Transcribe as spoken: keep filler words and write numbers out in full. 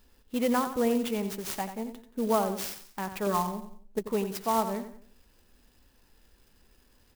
He did not blame James the Second, who was, after all, the Queen's father.